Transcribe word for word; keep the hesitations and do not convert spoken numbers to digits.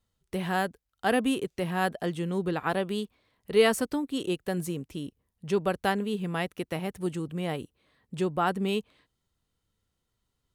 اتحاد عربی اتحاد الجنوب العربی ریاستوں کی ایک تنظیم تھی جو برطانوی حمایت کے تحت وجود میں آئی جو بعد میں